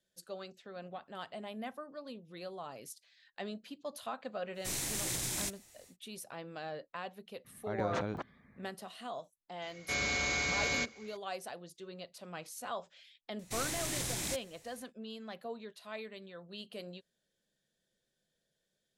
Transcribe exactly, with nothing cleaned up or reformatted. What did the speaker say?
going through and whatnot. And I never really realized, I mean, people talk about it and, you know, I'm, a, geez, I'm an advocate for mental health. And I didn't realize I was doing it to myself. And burnout is a thing. It doesn't mean like, oh, you're tired and you're weak and you